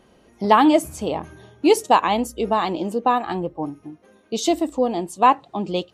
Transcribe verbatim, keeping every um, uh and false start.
Lang ist's her. Jüst war einst über eine Inselbahn angebunden. Die Schiffe fuhren ins Watt und legten